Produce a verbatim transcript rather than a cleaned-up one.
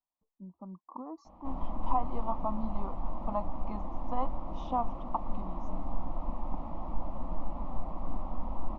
vom größten Teil ihrer Familie, von der Gesellschaft abgewiesen.